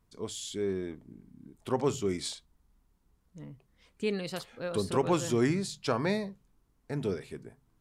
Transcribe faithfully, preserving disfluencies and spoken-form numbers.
ως ε, τρόπος ζωής. Ναι. Τι εννοείς, ας, τον τρόπο ζωής, τσαμέ, δεν το δέχεται.